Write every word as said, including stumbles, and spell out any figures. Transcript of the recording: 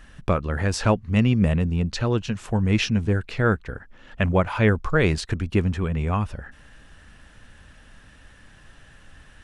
Butler has helped many men in the intelligent formation of their character, and what higher praise could be given to any author?